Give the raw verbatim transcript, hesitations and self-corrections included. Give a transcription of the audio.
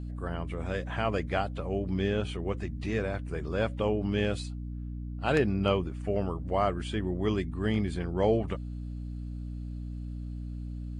backgrounds or how they got to Ole Miss or what they did after they left Ole Miss. I didn't know that former wide receiver Willie Green is enrolled